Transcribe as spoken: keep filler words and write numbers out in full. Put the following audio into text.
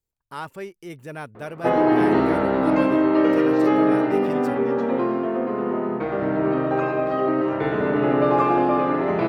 आफै एकजना दरबारी गायकका रूपमा पनि चलचित्रमा देखिन्छन्।